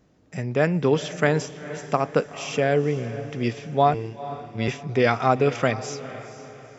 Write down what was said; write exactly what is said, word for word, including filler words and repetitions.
And then those friends started sharing with one with their other friends.